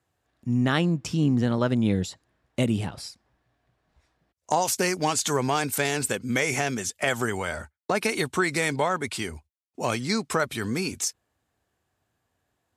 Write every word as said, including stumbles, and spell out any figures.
Nine teams in eleven years. Eddie House. Allstate wants to remind fans that mayhem is everywhere, like at your pregame barbecue. While you prep your meats,